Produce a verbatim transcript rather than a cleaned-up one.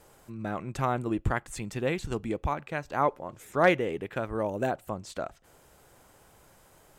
Mountain Time. They'll be practicing today, so there'll be a podcast out on Friday to cover all that fun stuff.